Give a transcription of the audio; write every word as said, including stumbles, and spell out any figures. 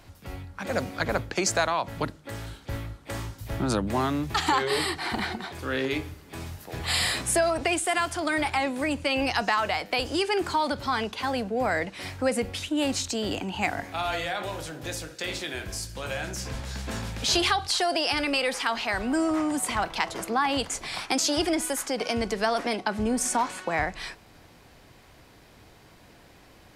I gotta, I gotta paste that off. What? What is it? One, two, three, four. So they set out to learn everything about it. They even called upon Kelly Ward, who has a P H D in hair. Uh, yeah, what was her dissertation in? Split ends? She helped show the animators how hair moves, how it catches light, and she even assisted in the development of new software.